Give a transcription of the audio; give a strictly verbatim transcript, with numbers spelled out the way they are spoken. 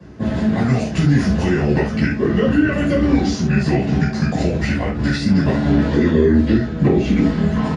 Alors tenez-vous prêts à embarquer. Le navire est à nous. Sous les ordres du plus grand pirate des cinémas. Elle a le thé ? Non, c'est tout.